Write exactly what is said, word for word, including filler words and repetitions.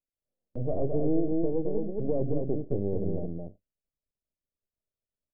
Mesela aceleyi söyledim, bu acıyı çok seviyorum ben.